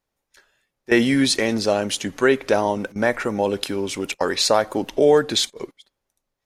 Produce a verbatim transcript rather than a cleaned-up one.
They use enzymes to break down macromolecules which are recycled or disposed.